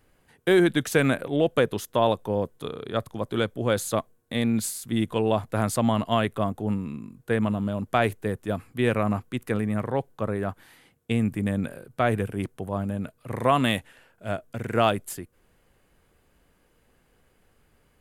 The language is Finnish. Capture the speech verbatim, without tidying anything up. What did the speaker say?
Öyhytyksen lopetustalkoot jatkuvat Yle Puheessa ensi viikolla tähän samaan aikaan, kun teemanamme on päihteet ja vieraana pitkän linjan rokkari ja entinen päihderiippuvainen Rane äh, Raitsi.